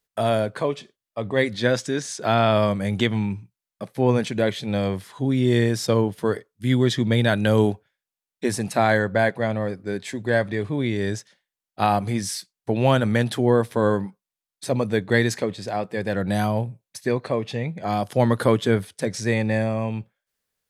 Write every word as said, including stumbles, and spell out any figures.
uh, coach a great justice um, and give him a full introduction of who he is. So for viewers who may not know his entire background or the true gravity of who he is, um, he's, for one, a mentor for some of the greatest coaches out there that are now still coaching. Uh, former coach of Texas A and M,